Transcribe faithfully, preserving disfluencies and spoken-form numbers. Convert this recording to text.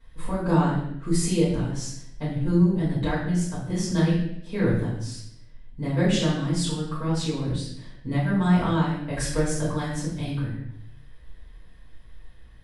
For God, who seeth us, and who in the darkness of this night heareth us, never shall my sword cross yours, never my eye express a glance of anger.